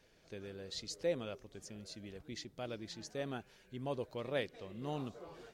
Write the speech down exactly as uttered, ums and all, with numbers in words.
del sistema della protezione civile. Qui si parla di sistema in modo corretto, non